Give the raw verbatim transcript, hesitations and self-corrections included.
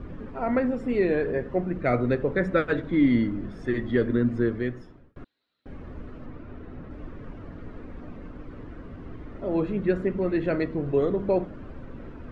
Ah, mas assim, é, é complicado, né? Qualquer cidade que cedia grandes eventos. Ah, hoje em dia, sem planejamento urbano, qual